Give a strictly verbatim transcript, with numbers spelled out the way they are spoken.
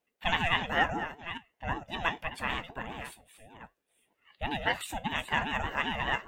Telah diman percaya pada Yesus. Dan personal